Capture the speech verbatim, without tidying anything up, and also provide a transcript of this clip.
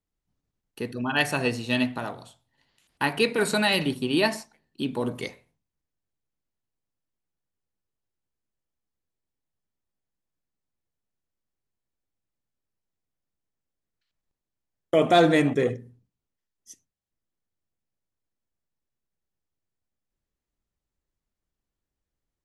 que tomara esas decisiones para vos. ¿A qué persona elegirías y por qué? Totalmente.